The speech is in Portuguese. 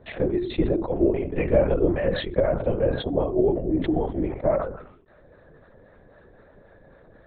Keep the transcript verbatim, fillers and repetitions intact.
travestida como empregada doméstica atravessa uma rua muito movimentada.